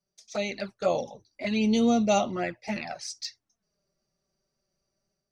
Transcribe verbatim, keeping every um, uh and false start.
plate of gold, and he knew about my past.